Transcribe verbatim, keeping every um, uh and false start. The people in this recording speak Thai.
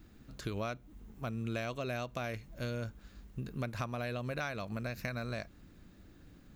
ถือว่ามันแล้วก็แล้วไปเออมันทำอะไรเราไม่ได้หรอกมันได้แค่นั้นแหละ